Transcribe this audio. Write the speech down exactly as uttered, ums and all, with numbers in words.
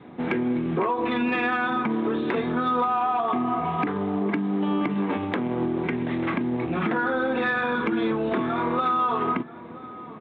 Broken down for sacred law, and I hurt everyone I love.